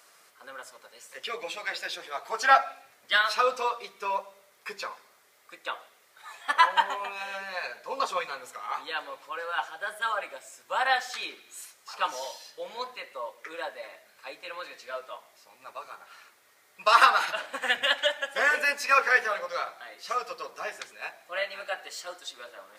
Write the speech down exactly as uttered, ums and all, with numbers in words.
花村壮太です。今日ご紹介したい商品はこちら、じゃん、シャウトイットクッチョン。クッチョンどんな商品なんですか？いやもうこれは肌触りが素晴らしい。しかも表と裏で書いてる文字が違うと。そんなバカなバカな全然違う書いてあることが、はい、シャウトとダイスですね。これに向かってシャウトしてください。お願